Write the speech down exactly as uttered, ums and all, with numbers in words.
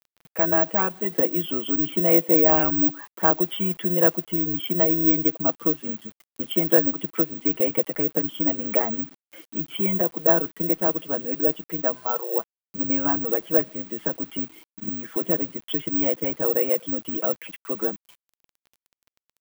kana tapedza izvozvo mishina yese yaamo takuchiitumira kuti mishina iende kumaprovinsi zvichienderana nekuti provinsi yega yega takaipa mishina mingani. Ichienda kudaro tinenge taakuti vanhu vedu vachipinda mumaruwa mune vanhu vachivadzidzisa kuti voter registration iya yataitaura iya tinoti outreach program